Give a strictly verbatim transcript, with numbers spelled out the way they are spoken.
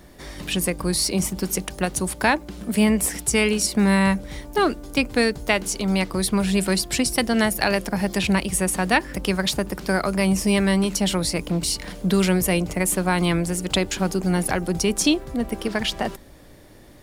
przez jakąś instytucję czy placówkę, więc chcieliśmy no, jakby dać im jakąś możliwość przyjścia do nas, ale trochę też na ich zasadach. Takie warsztaty, które organizujemy, nie cieszą się jakimś dużym zainteresowaniem. Zazwyczaj przychodzą do nas albo dzieci na takie warsztaty,